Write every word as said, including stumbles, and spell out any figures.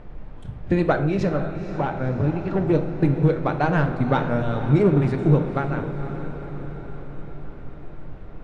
Thế thì bạn nghĩ xem là bạn với những cái công việc tình nguyện bạn đã làm thì bạn nghĩ là mình sẽ phù hợp với bạn nào?